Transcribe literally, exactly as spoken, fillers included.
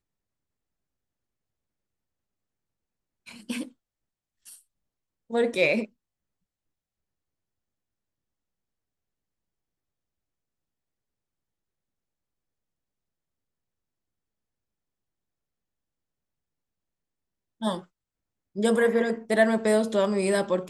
¿Por qué? No, yo prefiero tirarme pedos toda mi vida porque